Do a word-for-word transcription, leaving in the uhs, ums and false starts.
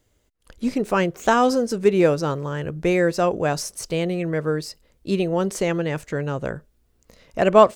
You can find thousands of videos online of bears out west standing in rivers, eating one salmon after another. At about